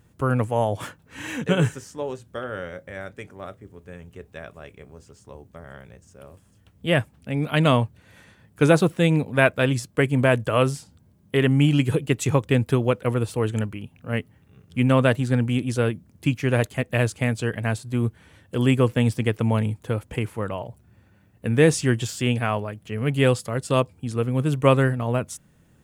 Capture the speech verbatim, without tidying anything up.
burn of all. It was the slowest burn, and I think a lot of people didn't get that. Like, it was a slow burn itself. Yeah, I know. Because that's the thing that at least Breaking Bad does. It immediately gets you hooked into whatever the story's going to be, right? Mm-hmm. You know that he's going to be, he's a teacher that has cancer and has to do illegal things to get the money to pay for it all. In this, you're just seeing how, like, Jay McGill starts up, he's living with his brother and all that.